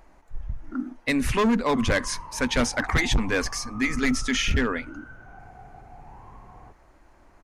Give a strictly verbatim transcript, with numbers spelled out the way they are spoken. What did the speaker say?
In fluid objects, such as accretion disks, this leads to shearing.